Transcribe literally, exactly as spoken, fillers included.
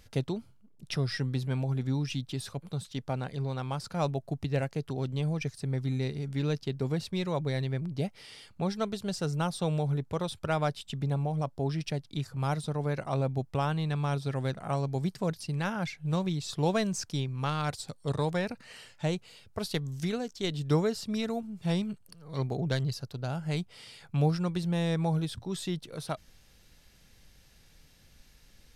raketu, čož by sme mohli využiť schopnosti pána Elona Muska alebo kúpiť raketu od neho, že chceme vyle, vyletieť do vesmíru alebo ja neviem kde. Možno by sme sa s NASA mohli porozprávať, či by nám mohla požičať ich Mars rover alebo plány na Mars rover alebo vytvoriť si náš nový slovenský Mars rover, hej, proste vyletieť do vesmíru, hej, lebo údajne sa to dá, hej. Možno by sme mohli skúsiť sa